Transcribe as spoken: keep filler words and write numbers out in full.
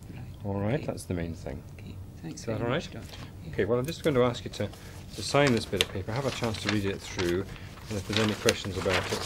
All right, okay. That's the main thing. Okay, thanks. Is that all right? Much, yeah. Okay, well, I'm just going to ask you to, to sign this bit of paper, have a chance to read it through, and if there's any questions about it,